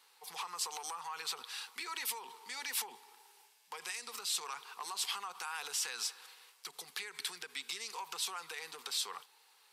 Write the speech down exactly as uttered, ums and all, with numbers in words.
of Muhammad sallallahu alayhi wa sallam. Beautiful, beautiful. By the end of the surah, Allah subhanahu wa ta'ala says to compare between the beginning of the surah and the end of the surah.